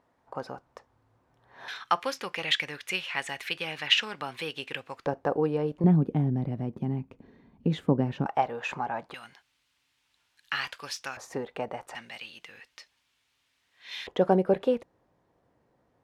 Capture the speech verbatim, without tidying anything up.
kozott. A posztókereskedők cégházát figyelve sorban végigropogtatta ujjait, nehogy elmerevedjenek, és fogása erős maradjon. Átkozta a szürke decemberi időt. Csak amikor két